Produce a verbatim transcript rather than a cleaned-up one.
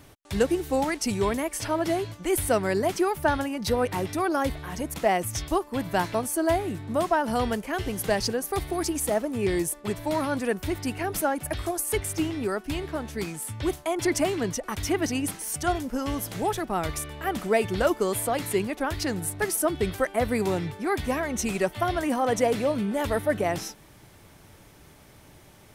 Looking forward to your next holiday? This summer, let your family enjoy outdoor life at its best. Book with Vacances Soleil, mobile home and camping specialist for forty-seven years, with four hundred fifty campsites across sixteen European countries. With entertainment, activities, stunning pools, water parks, and great local sightseeing attractions. There's something for everyone. You're guaranteed a family holiday you'll never forget.